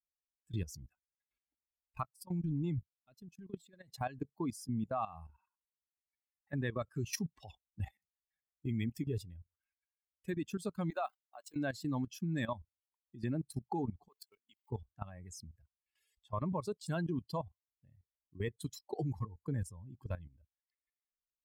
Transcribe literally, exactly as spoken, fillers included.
드렸습니다. 박성준님, 아침 출근 시간에 잘 듣고 있습니다. 핸드바 그 슈퍼. 네, 닉네임 특이하시네요. 테디 출석합니다. 아침 날씨 너무 춥네요. 이제는 두꺼운 코트를 입고 나가야겠습니다. 저는 벌써 지난주부터 네, 외투 두꺼운 거로 꺼내서 입고 다닙니다.